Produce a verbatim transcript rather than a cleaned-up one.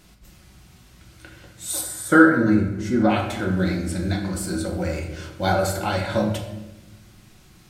Certainly she locked her rings and necklaces away, whilst I helped